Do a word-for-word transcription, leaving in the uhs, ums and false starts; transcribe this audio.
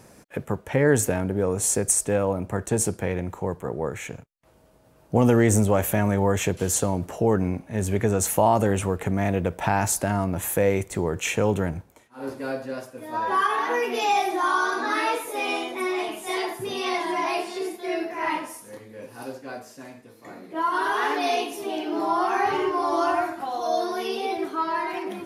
It prepares them to be able to sit still and participate in corporate worship. One of the reasons why family worship is so important is because as fathers, we're commanded to pass down the faith to our children. How does God justify? God forgives all my sins and accepts me as righteous through Christ. Very good. How does God sanctify you? God makes me more and more holy in heart.